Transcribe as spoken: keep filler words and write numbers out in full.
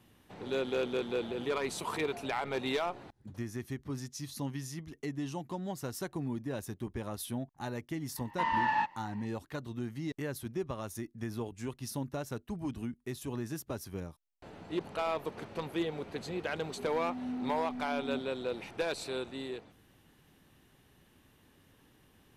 Des effets positifs sont visibles et des gens commencent à s'accommoder à cette opération à laquelle ils sont appelés à un meilleur cadre de vie et à se débarrasser des ordures qui s'entassent à tout bout de rue et sur les espaces verts.